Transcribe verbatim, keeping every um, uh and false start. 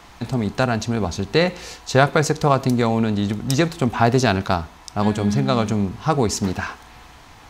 텀이 있다라는 질문을 봤을 때 제약발 섹터 같은 경우는 이제부터 좀 봐야 되지 않을까라고 음. 좀 생각을 좀 하고 있습니다.